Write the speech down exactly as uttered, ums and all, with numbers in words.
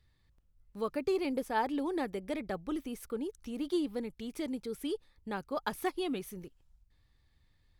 ఒకటి రెండు సార్లు నా దగ్గర డబ్బులు తీసుకుని తిరిగి ఇవ్వని టీచర్ని చూసి నాకు అసహ్యమేసింది.